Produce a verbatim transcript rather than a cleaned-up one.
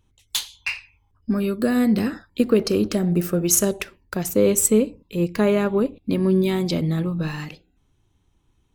Mu Uganda, Equity eyita mu bifo bisatu: Kasese, e Kayabwe ne mu Nnyanja Nalubaale.